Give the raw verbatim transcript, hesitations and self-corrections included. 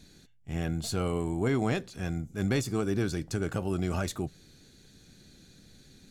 And so we went, and, and basically what they did is they took a couple of new high school